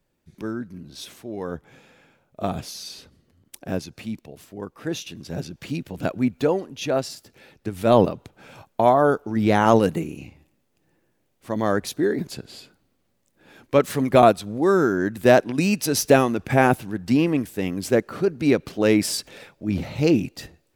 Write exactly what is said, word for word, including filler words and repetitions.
burdens for us as a people, for Christians as a people, that we don't just develop our reality from our experiences, but from God's Word that leads us down the path of redeeming things that could be a place we hate